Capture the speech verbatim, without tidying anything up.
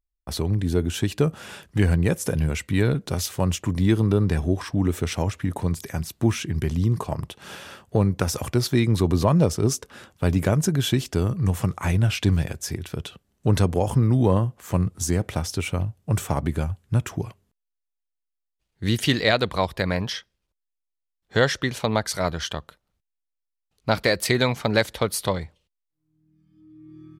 dieser Geschichte. Wir hören jetzt ein Hörspiel, das von Studierenden der Hochschule für Schauspielkunst Ernst Busch in Berlin kommt. Und das auch deswegen so besonders ist, weil die ganze Geschichte nur von einer Stimme erzählt wird. Unterbrochen nur von sehr plastischer und farbiger Natur. Wie viel Erde braucht der Mensch? Hörspiel von Max Radestock. Nach der Erzählung von Lew Tolstoi.